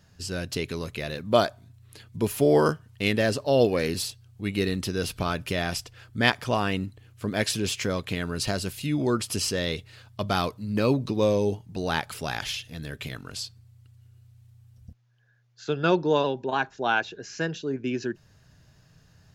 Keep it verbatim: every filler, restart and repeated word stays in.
uh, take a look at it. But before, and as always, we get into this podcast, Matt Klein from Exodus Trail Cameras has a few words to say about No Glow Black Flash and their cameras. So No Glow Black Flash, essentially these are